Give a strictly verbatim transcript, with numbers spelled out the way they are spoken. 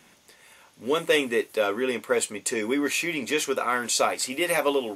One thing that uh, really impressed me too, we were shooting just with iron sights. He did have a little